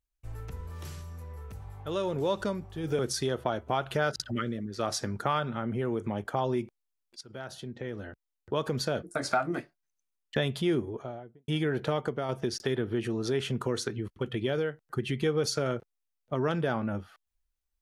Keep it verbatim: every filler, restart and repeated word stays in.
Hello and welcome to the C F I podcast. My name is Asim Khan. I'm here with my colleague, Sebastian Taylor. Welcome, Seb. Thanks for having me. Thank you. Uh, I've been eager to talk about this data visualization course that you've put together. Could you give us a, a rundown of